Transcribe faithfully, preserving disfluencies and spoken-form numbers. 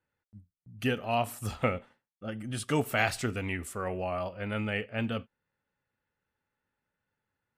get off the, like, just go faster than you for a while, and then they end up